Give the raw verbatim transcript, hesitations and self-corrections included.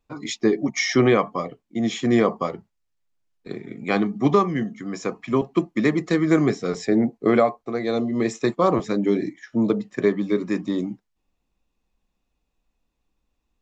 işte uçuşunu yapar, inişini yapar. E, yani bu da mümkün. Mesela pilotluk bile bitebilir mesela. Senin öyle aklına gelen bir meslek var mı? Sence öyle şunu da bitirebilir dediğin?